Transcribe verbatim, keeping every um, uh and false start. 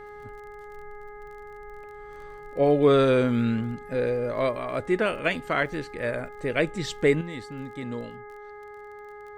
Og, øh, øh, og, og det, der rent faktisk er det rigtig spændende i sådan et genom,